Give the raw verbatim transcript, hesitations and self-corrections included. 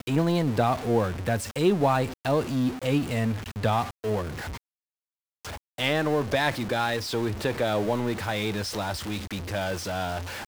aylean dot org. That's A Y L E A N dot org. And we're back, you guys. So we took a one-week hiatus last week because uh,